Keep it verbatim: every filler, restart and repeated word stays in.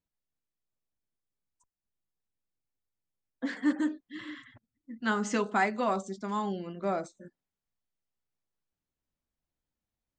Não, seu pai gosta de tomar uma, não gosta?